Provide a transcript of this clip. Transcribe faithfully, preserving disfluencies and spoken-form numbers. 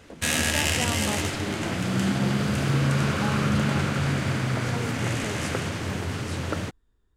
We sat down by the table and